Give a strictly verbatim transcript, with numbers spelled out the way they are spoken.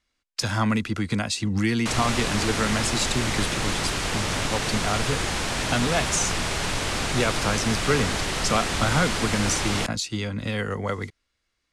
to how many people you can actually really target and deliver a message to, because people are just opting out of it, unless the advertising is brilliant. So I, I hope we're going to see actually an era where we